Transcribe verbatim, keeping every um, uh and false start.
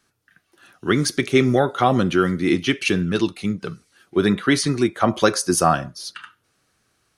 Rings became more common during the Egyptian Middle Kingdom, with increasingly complex designs.